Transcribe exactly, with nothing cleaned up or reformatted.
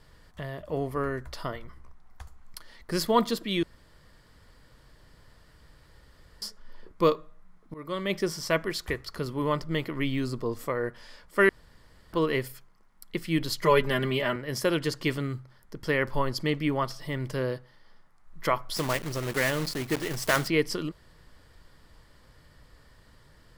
uh, over time, because this won't just be used, but we're going to make this a separate script because we want to make it reusable for, for example, if if you destroyed an enemy and instead of just giving the player points, maybe you wanted him to drop some items on the ground, so you could instantiate some